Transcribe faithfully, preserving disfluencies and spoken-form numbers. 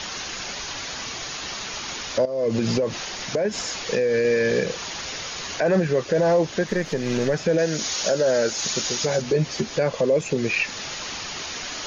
اه بالظبط. بس آه انا مش بقتنع قوي بفكره انه مثلا انا كنت مصاحب بنت سبتها خلاص ومش